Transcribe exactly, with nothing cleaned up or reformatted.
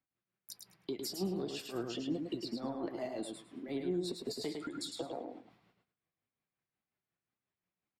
Its English version is known as Raiders of the Sacred Stone.